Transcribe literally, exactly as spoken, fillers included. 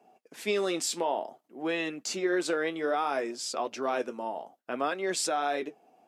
feeling small. When tears are in your eyes, I'll dry them all. I'm on your side.